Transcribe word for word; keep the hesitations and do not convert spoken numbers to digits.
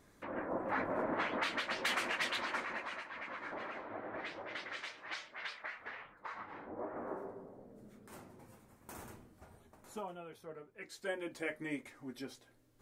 So another sort of extended technique with just